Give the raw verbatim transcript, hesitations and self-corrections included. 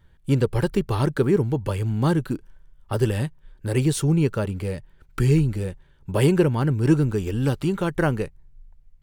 இந்த படத்தை பார்க்கவே ரொம்ப பயமா இருக்கு. அதுல நறைய சூனியக்காரிங்க, பேய்ங்க, பயங்கரமான மிருகங்க எல்லாத்தையும் காட்டுறாங்க.